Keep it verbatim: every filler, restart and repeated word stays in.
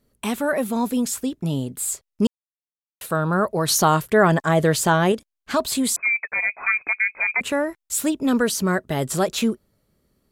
Ever-evolving sleep needs. Need firmer or softer on either side? Helps you Sleep Number smart beds let you